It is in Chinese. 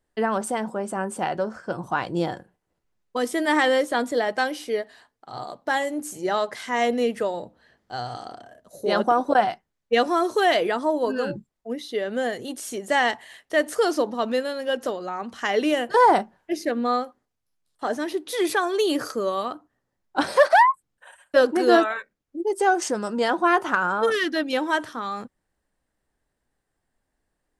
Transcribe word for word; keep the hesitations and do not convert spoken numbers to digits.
让我现在回想起来都很怀念。我现在还能想起来，当时呃班级要开那种呃联活动欢会。联欢会，然后我跟我嗯，同学们一起在在厕所旁边的那个走廊排练，对，那什么好像是《至上励合》的那个歌儿，那个叫什么棉花糖。对对，棉花糖。